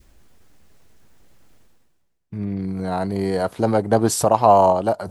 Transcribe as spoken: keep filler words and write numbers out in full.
مم، يعني افلام اجنبي الصراحه لا.